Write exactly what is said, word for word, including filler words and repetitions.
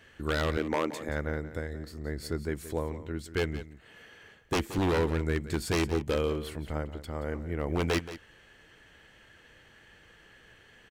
ground in Montana and things, and they said they've flown, there's been, they flew over and they've disabled those from time to time, you know, when they